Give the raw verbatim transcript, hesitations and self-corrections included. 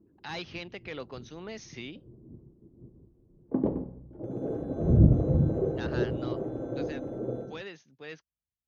¿Hay gente que lo consume? Sí. Ajá, no. O sea, puedes, puedes